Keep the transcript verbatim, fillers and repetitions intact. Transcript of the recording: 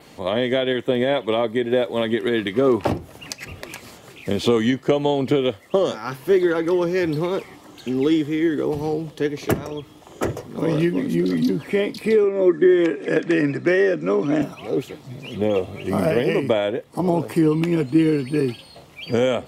Well, I ain't got everything out, but I'll get it out when I get ready to go. And so you come on to the hunt. I figured I'd go ahead and hunt and leave here, go home, take a shower. Well, you you you can't kill no deer at the, in the bed, no how. No, sir. No, you can dream about it. I'm gonna kill me a deer today. Yeah.